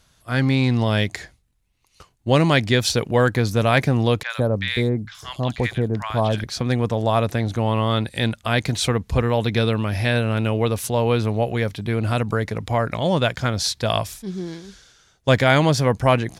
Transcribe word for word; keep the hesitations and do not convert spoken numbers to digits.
I mean, like, one of my gifts at work is that I can look at, at a big, big complicated project, project, something with a lot of things going on, and I can sort of put it all together in my head, and I know where the flow is and what we have to do and how to break it apart and all of that kind of stuff. Mm-hmm. Like, I almost have a project